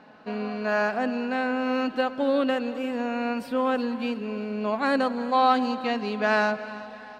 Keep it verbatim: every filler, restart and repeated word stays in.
أن لن تقول الإنس والجن على الله كذبا